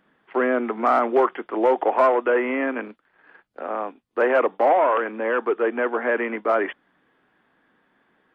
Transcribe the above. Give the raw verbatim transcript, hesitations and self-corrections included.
friend of mine worked at the local Holiday Inn, and uh, they had a bar in there, but they never had anybody